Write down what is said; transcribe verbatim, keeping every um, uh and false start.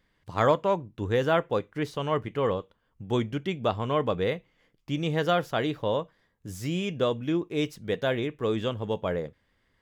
ভাৰতক দুহেজাৰ পঁয়ত্ৰিশ চনৰ ভিতৰত বৈদ্যুতিক বাহনৰ বাবে তিনি হাজাৰ চাৰিশ জি ডব্লিউ এইচ বেটাৰীৰ প্ৰয়োজন হ'ব পাৰে।